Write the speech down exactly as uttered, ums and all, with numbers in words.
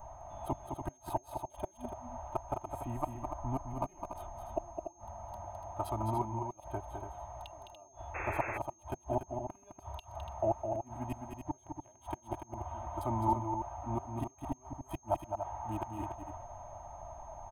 so, so, so aufstellt, dass das Fieber nur nimmt. Dass er nur nur stellt. Dass er das nicht probiert. Oder wie die wie die Kurse einstellen mit dem, dass er nur nur nur nur wieder wieder.